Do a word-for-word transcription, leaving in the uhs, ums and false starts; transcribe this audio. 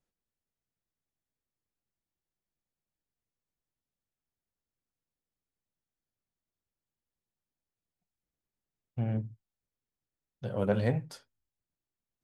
مم. ده ولا الهند؟